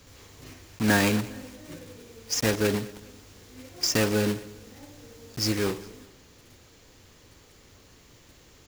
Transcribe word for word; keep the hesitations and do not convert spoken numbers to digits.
nine seven seven zero.